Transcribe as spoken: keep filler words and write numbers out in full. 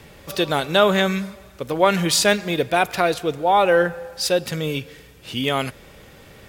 did not know him, but the one who sent me to baptize with water said to me, He on